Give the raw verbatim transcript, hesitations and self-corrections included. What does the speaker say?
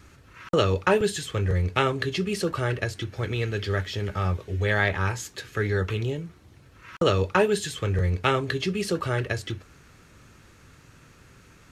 Hello, I was just wondering, um, could you be so kind as to point me in the direction of where I asked for your opinion? Hello, I was just wondering, um, could you be so kind as to